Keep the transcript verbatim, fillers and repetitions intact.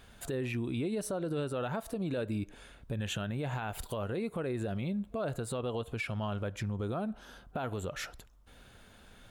ژوئیه سال دو هزار و هفت میلادی به نشانه هفت قاره کره زمین با احتساب قطب شمال و جنوبگان برگزار شد.